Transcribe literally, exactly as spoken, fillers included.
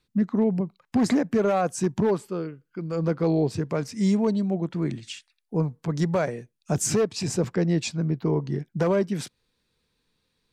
микроба. После операции просто наколол себе пальцы, и его не могут вылечить. Он погибает от сепсиса в конечном итоге. Давайте вспомним.